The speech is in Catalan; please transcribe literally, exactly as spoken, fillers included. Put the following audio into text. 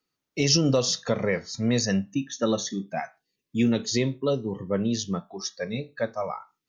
És un dels carrers més antics de la ciutat i un exemple d'urbanisme costaner català.